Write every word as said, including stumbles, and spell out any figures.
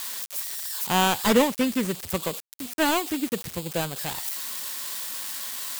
Uh, I don't think he's a typical, I don't think he's a typical Democrat.